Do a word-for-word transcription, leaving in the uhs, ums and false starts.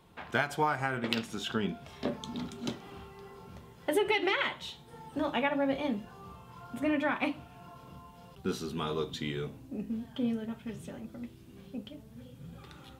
That's why I had it against the screen. It's a good match. No, I gotta rub it in. It's gonna dry. This is my look to you. Mm-hmm. Can you look up to the ceiling for me? Thank you.